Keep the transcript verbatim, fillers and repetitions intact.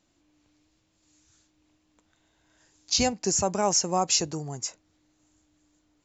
чем ты собрался вообще думать